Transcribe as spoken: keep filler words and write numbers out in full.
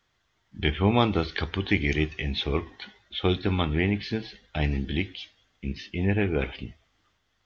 Bevor man das kaputte Gerät entsorgt, sollte man wenigstens einen Blick ins Innere werfen.